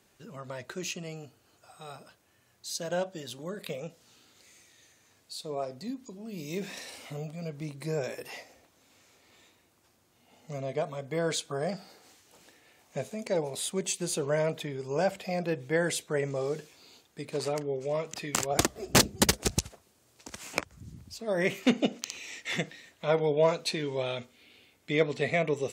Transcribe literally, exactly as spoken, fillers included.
or my cushioning uh, setup is working. So I do believe I'm going to be good. And I got my bear spray. I think I will switch this around to left-handed bear spray mode because I will want to, uh, sorry, I will want to uh, be able to handle the